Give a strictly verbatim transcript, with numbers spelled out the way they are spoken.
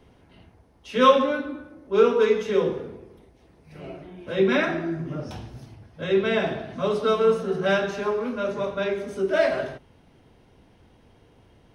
Children will be children. Amen? Amen. Most of us have had children. That's what makes us a dad.